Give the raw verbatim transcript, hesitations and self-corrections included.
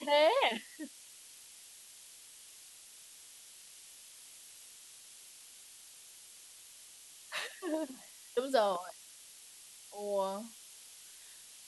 Thế à? Đúng rồi. Ủa?